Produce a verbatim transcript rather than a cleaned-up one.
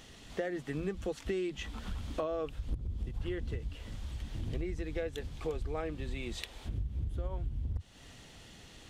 That is the nymphal stage of the deer tick. And these are the guys that cause Lyme disease. So,